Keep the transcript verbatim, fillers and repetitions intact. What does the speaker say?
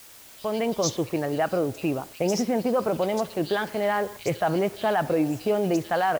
Responden con su finalidad productiva. En ese sentido, proponemos que el Plan General establezca la prohibición de instalar